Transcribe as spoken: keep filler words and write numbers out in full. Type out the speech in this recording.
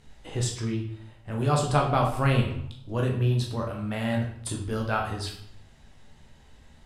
history. And we also talk about frame, what it means for a man to build out his